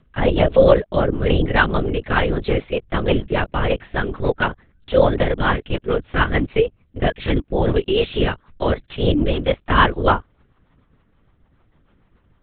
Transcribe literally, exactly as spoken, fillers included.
अय्यवोल और मणिग्रामम निकायों जैसे तमिल व्यापारिक संघों का चोल दरबार के प्रोत्साहन से दक्षिण पूर्व एशिया और चीन में विस्तार हुआ।